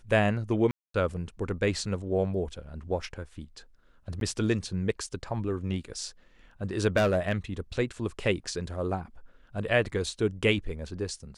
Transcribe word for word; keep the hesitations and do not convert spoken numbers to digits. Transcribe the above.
Then the woman servant brought a basin of warm water and washed her feet, and Mister Linton mixed a tumbler of negus, and Isabella emptied a plateful of cakes into her lap, and Edgar stood gaping at a distance.